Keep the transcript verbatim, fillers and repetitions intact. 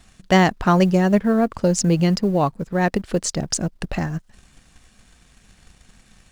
At that, Polly gathered her up close and began to walk with rapid footsteps up the path.